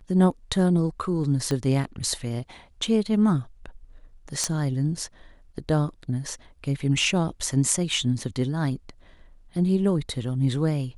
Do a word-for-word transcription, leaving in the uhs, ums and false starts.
The nocturnal coolness of the atmosphere cheered him up. The silence, the darkness, gave him sharp sensations of delight, and he loitered on his way,